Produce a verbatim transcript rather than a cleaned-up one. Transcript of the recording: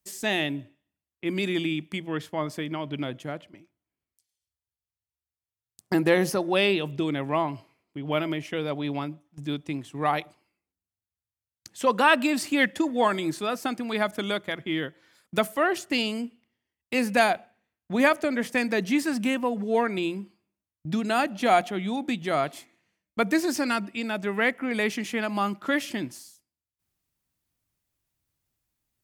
sin, immediately people respond and say, no, do not judge me. And there's a way of doing it wrong. We want to make sure that we want to do things right. So God gives here two warnings. So that's something we have to look at here. The first thing is that we have to understand that Jesus gave a warning, do not judge or you will be judged. But this is in a, in a direct relationship among Christians.